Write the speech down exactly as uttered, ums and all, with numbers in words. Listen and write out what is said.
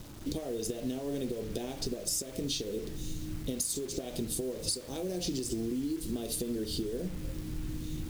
part is that now we're going to go back to that second shape and switch back and forth. So I would actually just leave my finger here